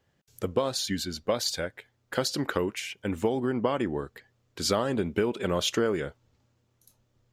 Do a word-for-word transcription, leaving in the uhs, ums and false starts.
The bus uses Bustech, custom coach and Volgren bodywork, designed and built in Australia.